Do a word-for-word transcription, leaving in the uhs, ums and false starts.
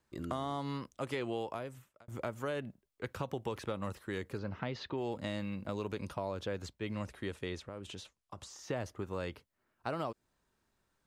In um. Okay. Well, I've I've, I've read a couple books about North Korea because in high school and a little bit in college, I had this big North Korea phase where I was just obsessed with like I don't know.